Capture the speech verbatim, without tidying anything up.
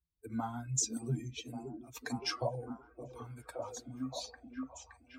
the mind's illusion of control upon the cosmos.